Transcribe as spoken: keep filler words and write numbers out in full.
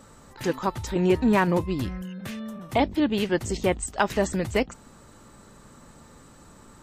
Für Cock trainiert Anunoby. Appleby wird sich jetzt auf das mit sechs